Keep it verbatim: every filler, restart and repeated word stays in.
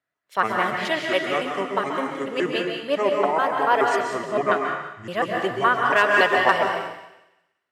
Financial editing को Python limit में मेरे लगातार से होना मेरा दिमाग खराब कर रहा है।